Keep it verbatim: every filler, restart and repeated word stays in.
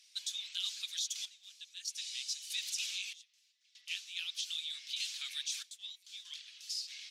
The tool now covers twenty-one domestic makes and fifteen Asian, and the optional European coverage for twelve Euro makes.